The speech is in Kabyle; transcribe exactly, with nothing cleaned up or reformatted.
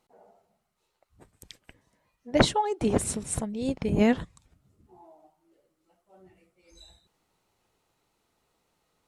D acu i d-yesseḍṣen Yidir?